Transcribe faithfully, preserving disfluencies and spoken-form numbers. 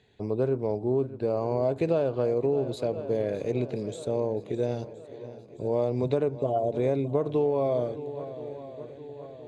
المدرب موجود، هو أكيد هيغيروه بسبب قلة المستوى وكده. هو المدرب بتاع الريال برضه هو